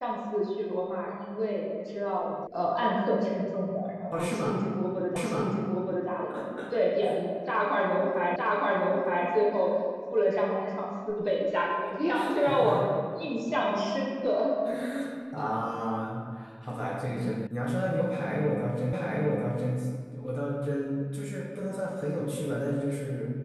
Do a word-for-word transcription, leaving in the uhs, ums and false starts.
上次去罗马，因为你知道，呃，暗客称重的，然哦，后是吗？兴致勃勃地打兴是吗？致勃勃地打了对，点了一大块牛排大块牛排，最后付了账单上四倍的价格，这样就让我印象深刻。啊，好吧，这个是你要说到牛排，我倒真排我倒真我倒真就是不能算很有趣吧，但是就是